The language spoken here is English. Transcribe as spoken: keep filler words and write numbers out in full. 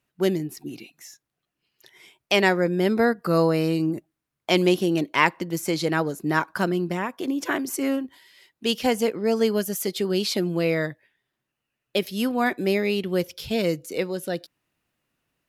women's meetings. And I remember going and making an active decision. I was not coming back anytime soon because it really was a situation where if you weren't married with kids, it was like